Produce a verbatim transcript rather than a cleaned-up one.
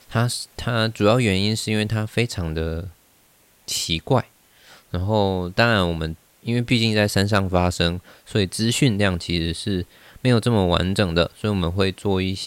它它主要原因是因为它非常的奇怪，然后当然我们因为毕竟在山上发生，所以资讯量其实是没有这么完整的，所以我们会做一